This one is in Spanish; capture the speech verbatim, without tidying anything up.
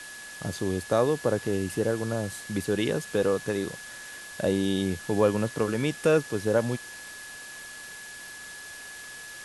a su estado para que hiciera algunas visorías, pero te digo, ahí hubo algunos problemitas, pues era muy